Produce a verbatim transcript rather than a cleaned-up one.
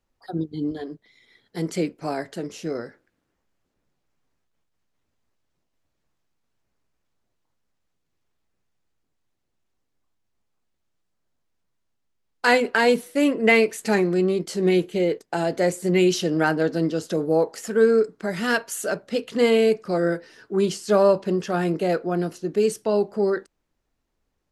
come in and, and take part, I'm sure. I I think next time we need to make it a destination rather than just a walkthrough. Perhaps a picnic, or we stop and try and get one of the baseball courts